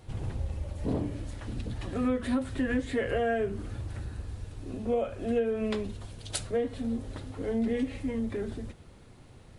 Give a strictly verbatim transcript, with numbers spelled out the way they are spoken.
I would have to look at um, what the um, recommendations of the